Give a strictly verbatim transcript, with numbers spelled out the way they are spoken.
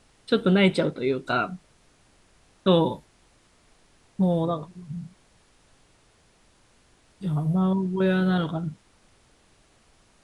ちょっと泣いちゃうというか、そう、もうなんか、山小屋なのかな。